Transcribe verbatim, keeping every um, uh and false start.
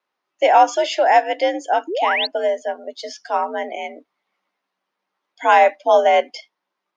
They also show evidence of cannibalism, which is common in priapulid.